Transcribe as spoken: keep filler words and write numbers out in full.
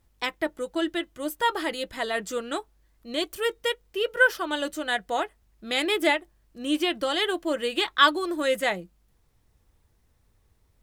একটা প্রকল্পের প্রস্তাব হারিয়ে ফেলার জন্য নেতৃত্বের তীব্র সমালোচনার পর ম্যানেজার নিজের দলের ওপর রেগে আগুন হয়ে যায়।